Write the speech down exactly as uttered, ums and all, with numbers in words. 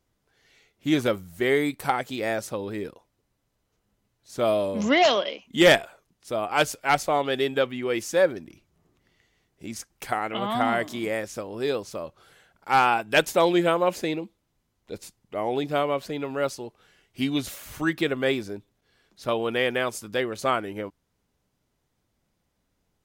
He is a very cocky asshole heel. So really, yeah. So I, I saw him at N W A seventy. He's kind of a oh. cocky asshole heel. So uh, that's the only time I've seen him. That's the only time I've seen him wrestle. He was freaking amazing. So when they announced that they were signing him,